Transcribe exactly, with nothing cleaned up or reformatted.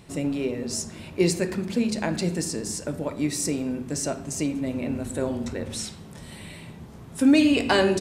years is the complete antithesis of what you've seen this, uh, this evening in the film clips. For me and